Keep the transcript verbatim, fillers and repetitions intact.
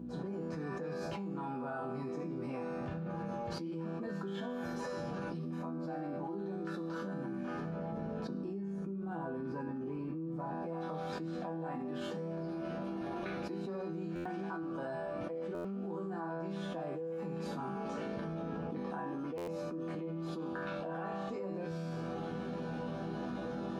Später zunahm, waren wir primär. Sie hatten es geschafft, ihn von seinen Brüdern zu trennen. Zum ersten Mal in seinem Leben war er auf sich allein gestellt. Sicher wie ein anderer erklomm Urnal die steile Felswand. Mit einem letzten Klimmzug erreichte er das